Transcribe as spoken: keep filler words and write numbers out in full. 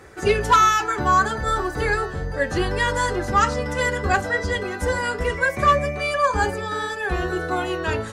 Utah, Vermont, I'm almost through. Virginia, then there's Washington and West Virginia too. Kid Wisconsin, mean all that's one, or is it forty-nine?